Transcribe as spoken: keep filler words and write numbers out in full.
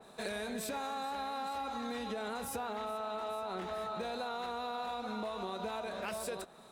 امشب میگه حسن دلم با مادر